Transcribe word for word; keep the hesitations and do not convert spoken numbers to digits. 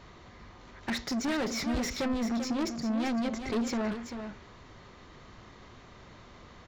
А что делать? Мне с кем не взаимодействовать, у меня нет третьего.